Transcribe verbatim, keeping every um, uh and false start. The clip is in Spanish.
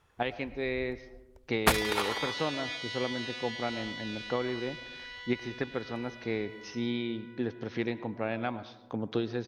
Hay gente que, personas que solamente compran en, en Mercado Libre y existen personas que sí les prefieren comprar en Amazon. Como tú dices,